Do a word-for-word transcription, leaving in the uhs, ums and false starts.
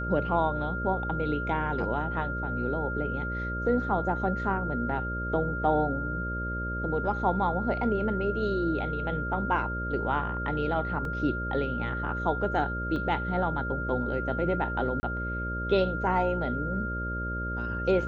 หัวทองเนาะพวกอเมริกาหรือว่าทางฝั่งยุโรปอะไรเงี้ยซึ่งเขาจะค่อนข้างเหมือนแบบตรงๆสมมติว่าเขามองว่าเฮ้ยอันนี้มันไม่ดีอันนี้มันต้องปรับหรือว่าอันนี้เราทำผิดอะไรเงี้ยค่ะเขาก็จะฟีดแบ็กให้เรามาตรงๆเลยจะไม่ได้แบบอารมณ์แบบเกรงใจเหมือน อ่าเอใช่